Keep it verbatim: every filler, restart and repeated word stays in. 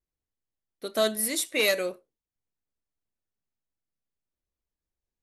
Total desespero.